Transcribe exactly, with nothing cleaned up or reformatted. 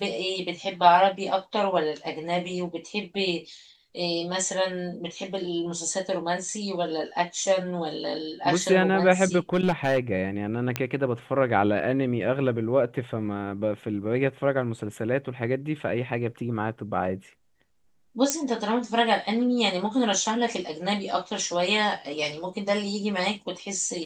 ايه بتحب عربي اكتر ولا الاجنبي؟ وبتحبي إيه مثلا، بتحب المسلسلات الرومانسي ولا الاكشن ولا الاكشن بصي انا بحب الرومانسي؟ كل حاجه، يعني انا انا كده كده بتفرج على انمي اغلب الوقت، فما ب... في ال- باجي اتفرج على المسلسلات والحاجات دي، فاي حاجه بتيجي معايا تبقى عادي. بص، انت طالما بتتفرج على الانمي يعني ممكن ارشح لك الاجنبي اكتر شويه، يعني ممكن ده اللي يجي معاك وتحس